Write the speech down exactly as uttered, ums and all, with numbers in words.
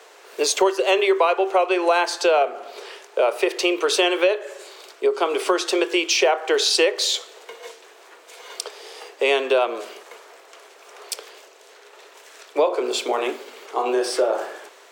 This is towards the end of your Bible, probably the last uh, uh, fifteen percent of it. You'll come to First Timothy chapter six. And um, welcome this morning on this uh,